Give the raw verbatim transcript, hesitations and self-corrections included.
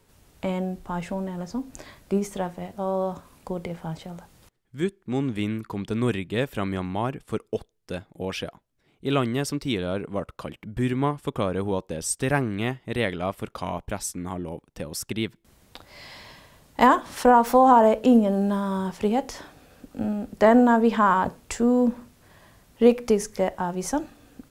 en person eller sånn, de straffer å gå til fengsel. Wut Mun Win kom til Norge fra Myanmar for åtte år siden. I landet som tidligere ble kalt Burma, forklarer hun at det er strenge regler for hva pressen har lov til å skrive. Ja, fra før har jeg ingen uh, frihet. Den, uh, vi har to riktige aviser.